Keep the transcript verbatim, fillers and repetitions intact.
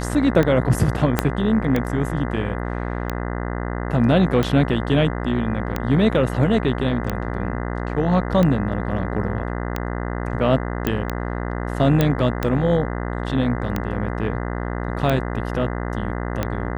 きすぎたからこそ多分責任感が強すぎて、多分何かをしなきゃいけないっていう、なんか夢から覚めなきゃいけないみたいな、多分脅迫観念なのかな、これはがあって、さんねんかんあったのもいちねんかんで辞めて帰ってきたって言ったけど、